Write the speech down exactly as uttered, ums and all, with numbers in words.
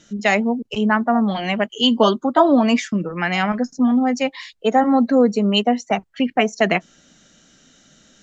যাই হোক, এই নামটা আমার মনে নেই, বাট এই গল্পটাও অনেক সুন্দর। মানে আমার কাছে মনে হয় যে এটার মধ্যে ওই যে মেয়েটার স্যাক্রিফাইসটা দেখ